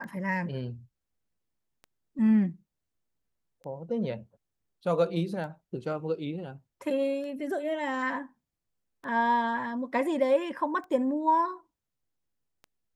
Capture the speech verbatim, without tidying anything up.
bạn phải làm. Ừ. Ừ. Khó thế nhỉ. Cho gợi ý xem nào, thử cho gợi ý xem nào. Thì ví dụ như là à, một cái gì đấy không mất tiền mua.